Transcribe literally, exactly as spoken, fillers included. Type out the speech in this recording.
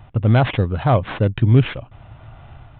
But the master of the house said to Musa,